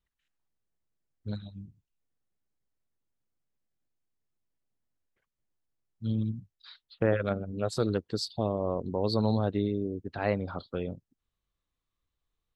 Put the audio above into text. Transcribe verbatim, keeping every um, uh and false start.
مم. مم. فعلا الناس اللي بتصحى مبوظة نومها دي بتعاني حرفيا.